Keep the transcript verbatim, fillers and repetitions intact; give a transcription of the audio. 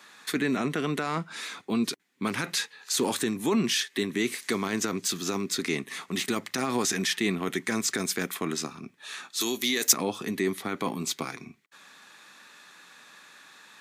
für den anderen da und man hat so auch den Wunsch, den Weg gemeinsam zusammenzugehen. Und ich glaube, daraus entstehen heute ganz, ganz wertvolle Sachen. So wie jetzt auch in dem Fall bei uns beiden.